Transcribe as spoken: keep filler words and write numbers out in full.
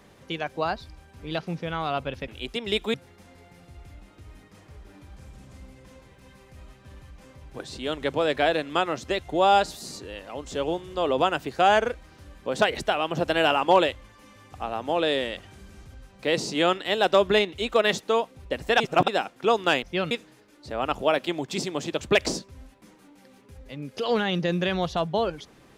i d'Aquas i l'ha funcionado a la perfecta. Y Team Liquid. Pues Sion que puede caer en manos de Quas. Eh, a un segundo lo van a fijar. Pues ahí está, vamos a tener a la mole. A la mole que es Sion en la top lane. Y con esto, tercera rápida, Cloud nine. Se van a jugar aquí muchísimos Itoxplex. En Cloud nine tendremos a Balls.